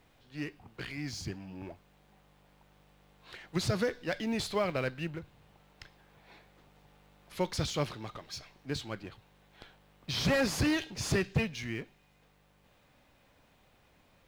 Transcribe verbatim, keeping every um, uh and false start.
Dieu, brise-moi. Vous savez, il y a une histoire dans la Bible. Il faut que ça soit vraiment comme ça. Laisse-moi dire. Jésus, c'était Dieu.